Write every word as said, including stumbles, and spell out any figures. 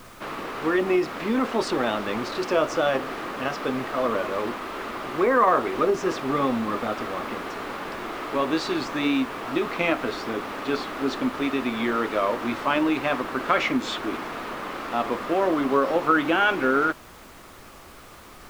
We're in these beautiful surroundings just outside Aspen, Colorado. Where are we? What is this room we're about to walk into? Well, this is the new campus that just was completed a year ago. We finally have a percussion suite. Uh, before we were over yonder.